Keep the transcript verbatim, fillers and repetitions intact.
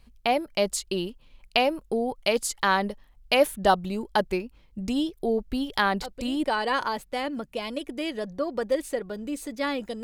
M H A, M O H and F W ਅਤੇ D O P and T ਕਾਰਾਂ आस्तै mechanic दे रद्दो बदल सरबंधी सुझाएं कन्नै